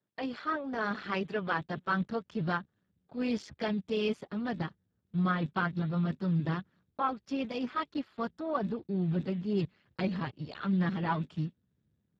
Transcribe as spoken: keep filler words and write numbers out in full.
ꯑꯩꯍꯥꯛꯅ ꯍꯥꯏꯗ꯭ꯔꯕꯥꯗꯇ ꯄꯥꯡꯊꯣꯛꯈꯤꯕ quiz contest ꯑꯃꯗ ꯃꯥꯏ ꯄꯥꯛꯂꯕ ꯃꯇꯨꯡꯗ ꯄꯥꯎꯆꯦꯗ ꯑꯩꯍꯥꯛꯀꯤ ꯐꯣꯇꯣ ꯑꯗꯨ ꯎꯕꯗꯒꯤ ꯑꯩꯍꯥꯛ ꯌꯥꯝꯅ ꯍꯔꯥꯎꯈꯤ꯫